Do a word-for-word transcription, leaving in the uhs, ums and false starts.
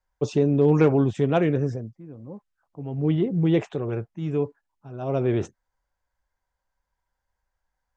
siendo un revolucionario en ese sentido, ¿no? Como muy, muy extrovertido a la hora de vestir.